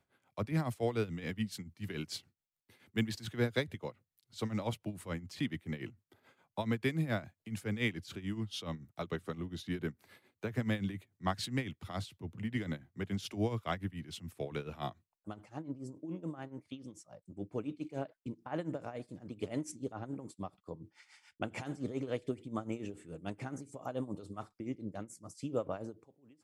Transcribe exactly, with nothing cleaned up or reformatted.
Og det har forlaget med avisen Die Welt. Men hvis det skal være rigtig godt, så har man også brug for en tv-kanal. Og med den her infernale trio, som Albrecht von Lucke siger det, der kan man lægge maksimalt pres på politikerne med den store rækkevidde, som forlaget har. Man kan in diesen ungemeinen Krisenzeiten, wo Politiker in allen Bereichen an die Grenzen ihrer Handlungsmacht kommen, man kann sie regelrecht durch die Manege führen. Man kann sie vor allem, und das macht Bild in ganz massiver Weise, Populisten.